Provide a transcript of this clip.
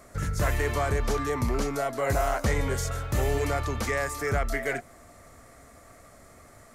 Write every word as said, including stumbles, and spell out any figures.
साडे बारे बोले मुंह ना बना एनस, मुंह ना तू गैस तेरा बिगड़